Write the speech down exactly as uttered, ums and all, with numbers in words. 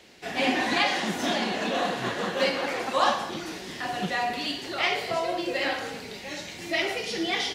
En jetzt wird kaputt, aber da liegt. En voor die wel. Fanfiction, yes.